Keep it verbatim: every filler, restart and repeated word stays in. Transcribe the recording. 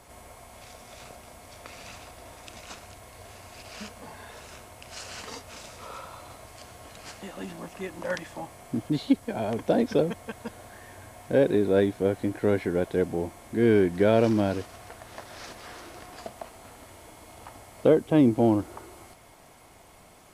At least worth getting dirty for. Yeah, I think so. That is a fucking crusher right there, boy. Good God Almighty. thirteen pointer.